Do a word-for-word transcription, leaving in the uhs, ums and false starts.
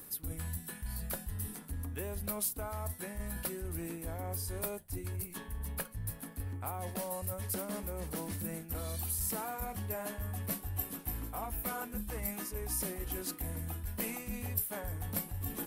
its wings. There's no stopping curiosity. I wanna turn the whole thing upside down. I'll find the things they say just can't be found.